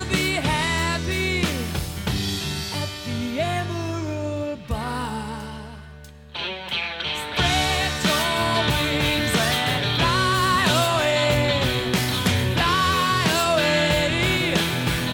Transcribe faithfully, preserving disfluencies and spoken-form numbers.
be happy at the Emerald Bar. Spread your wings and fly away, fly away.